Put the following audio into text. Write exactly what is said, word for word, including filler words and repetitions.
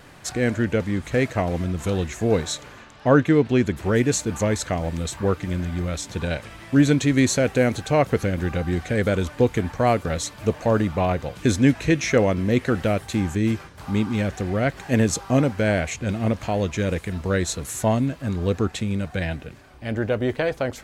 Andrew W K column in the Village Voice, arguably the greatest advice columnist working in the U S today. Reason T V sat down to talk with Andrew W K about his book in progress, The Party Bible, his new kids show on Maker dot T V, Meet Me at the Rec, and his unabashed and unapologetic embrace of fun and libertine abandon. Andrew W K, thanks for